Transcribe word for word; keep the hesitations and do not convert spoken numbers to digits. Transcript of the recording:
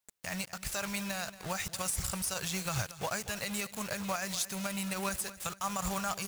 يعني أكثر من واحد فاصلة خمسة جيجا هرتز، وأيضا أن يكون المعالج ثماني نواة، فالأمر هنا